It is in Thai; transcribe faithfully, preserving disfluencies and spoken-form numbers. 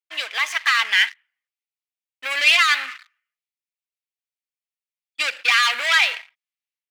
หยุดราชการนะรู้หรือยังหยุดยาวด้วย